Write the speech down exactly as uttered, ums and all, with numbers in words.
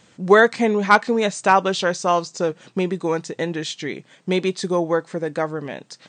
where can, how can we establish ourselves to maybe go into industry, maybe to go work for the government,